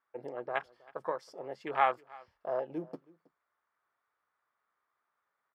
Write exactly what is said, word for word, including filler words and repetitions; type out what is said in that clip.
anything like that, of course, unless you have uh, loop